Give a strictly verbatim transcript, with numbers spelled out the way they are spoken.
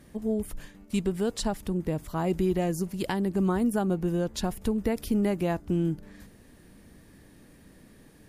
Hof, die Bewirtschaftung der Freibäder sowie eine gemeinsame Bewirtschaftung der Kindergärten.